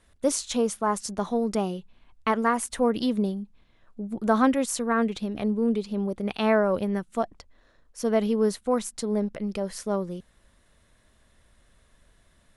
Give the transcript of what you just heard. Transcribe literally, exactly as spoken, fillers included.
This chase lasted the whole day. At last, toward evening, the hunters surrounded him and wounded him with an arrow in the foot, so that he was forced to limp and go slowly.